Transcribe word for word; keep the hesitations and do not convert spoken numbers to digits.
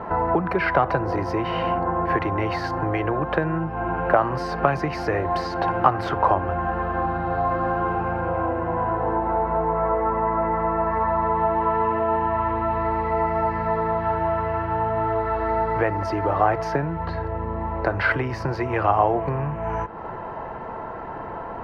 und gestatten Sie sich, für die nächsten Minuten ganz bei sich selbst anzukommen. Wenn Sie bereit sind, dann schließen Sie Ihre Augen